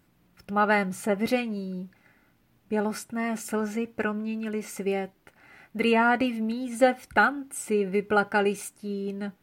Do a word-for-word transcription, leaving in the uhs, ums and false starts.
V tmavém sevření bělostné slzy proměnily svět. Dryády v míze v tanci vyplakaly stín.